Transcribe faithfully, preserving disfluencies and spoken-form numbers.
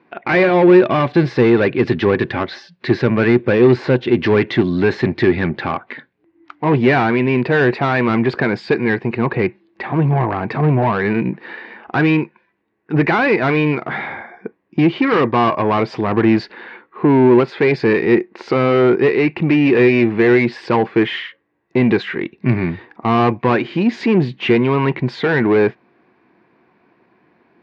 I always often say, like, it's a joy to talk to somebody, but it was such a joy to listen to him talk. Oh, yeah. I mean, the entire time, I'm just kind of sitting there thinking, okay, tell me more, Ron, tell me more. And, I mean, the guy, I mean, you hear about a lot of celebrities who, let's face it, it's uh, it, it can be a very selfish industry. Mm-hmm. Uh, but he seems genuinely concerned with